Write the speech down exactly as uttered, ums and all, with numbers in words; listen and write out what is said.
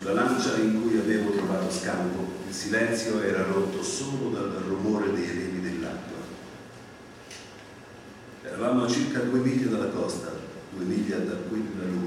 La lancia in cui avevo trovato scampo, il silenzio era rotto solo dal rumore dei remi dell'acqua. Eravamo a circa due miglia dalla costa, due miglia da qui la luce.